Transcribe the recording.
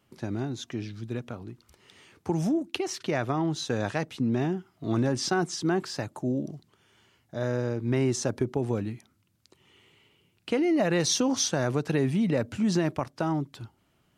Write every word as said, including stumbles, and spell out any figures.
Exactement ce que je voudrais parler. Pour vous, qu'est-ce qui avance euh, rapidement? On a le sentiment que ça court, euh, mais ça ne peut pas voler. Quelle est la ressource, à votre avis, la plus importante